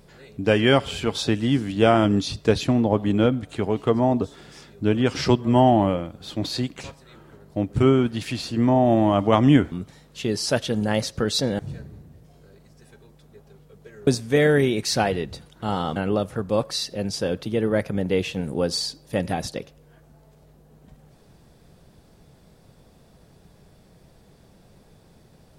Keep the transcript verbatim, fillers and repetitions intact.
D'ailleurs, sur ces livres, il y a une citation de Robin Hood qui recommande de lire chaudement euh, son cycle. On peut difficilement avoir mieux. She is such a nice person. I was very excited. Um, I love her books, and so to get a recommendation was fantastic.